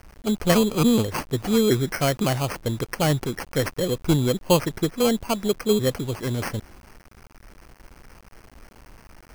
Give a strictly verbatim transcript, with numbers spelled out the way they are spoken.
In plain English, the jury who tried my husband declined to express their opinion positively and publicly that he was innocent.